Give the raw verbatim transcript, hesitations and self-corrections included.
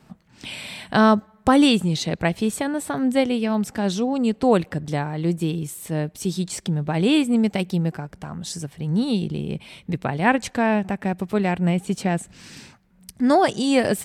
Полезнейшая профессия, на самом деле, я вам скажу, не только для людей с психическими болезнями, такими как там шизофрения или биполярочка, такая популярная сейчас, но и